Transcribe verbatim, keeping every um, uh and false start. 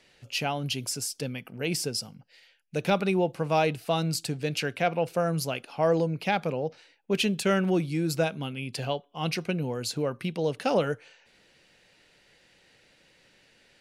challenging systemic racism. The company will provide funds to venture capital firms like Harlem Capital, which in turn will use that money to help entrepreneurs who are people of color